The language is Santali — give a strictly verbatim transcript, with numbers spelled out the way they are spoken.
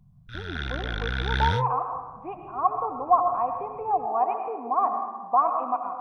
ᱵᱟᱹᱧ ᱵᱩᱡᱷᱟᱹᱣ ᱫᱟᱲᱮᱭᱟᱜᱼᱟ ᱡᱮ ᱟᱢ ᱫᱚ ᱱᱚᱣᱟ ᱟᱭᱴᱮᱢ ᱨᱮᱭᱟᱜ ᱳᱣᱟᱨᱮᱱᱴᱤ ᱢᱟᱱ ᱵᱟᱢ ᱮᱢᱟᱜᱼᱟ।